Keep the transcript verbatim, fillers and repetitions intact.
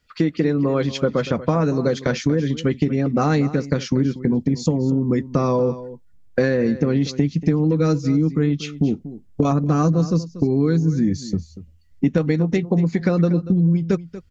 porque querendo ou não, a gente vai pra Chapada, é lugar de cachoeira, a gente vai querer andar entre as cachoeiras, porque não tem só uma e tal. É, então a gente tem que ter um lugarzinho pra gente, tipo, guardar as nossas coisas, isso. E também não tem como ficar andando com muita